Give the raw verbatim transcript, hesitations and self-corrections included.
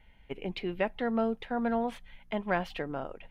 into vector mode terminals and raster mode.